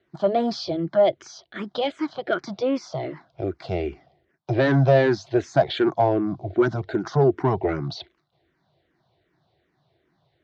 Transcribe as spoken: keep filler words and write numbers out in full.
information, but I guess I forgot to do so. Okay. Then there's the section on weather control programs.